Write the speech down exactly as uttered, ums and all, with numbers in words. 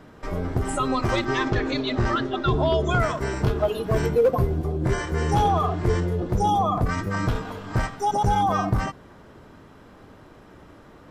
Someone went after him in front of the whole world. What are you going to do about it? War! War! War!